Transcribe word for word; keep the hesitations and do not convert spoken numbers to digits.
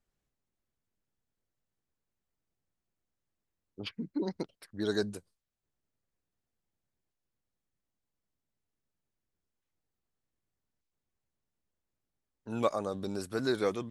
كبيرة جدا. لا، انا بالنسبة لي الرياضات